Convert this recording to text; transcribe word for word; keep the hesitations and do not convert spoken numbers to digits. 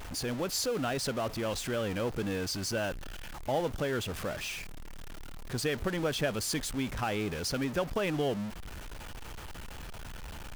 And what's so nice about the Australian Open is, is that all the players are fresh. Because they pretty much have a six-week hiatus. I mean, they'll play in little